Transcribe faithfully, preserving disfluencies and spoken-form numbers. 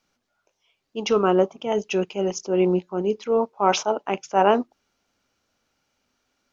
این جملاتی که از جوکر استوری می کنید رو پارسال اکثرا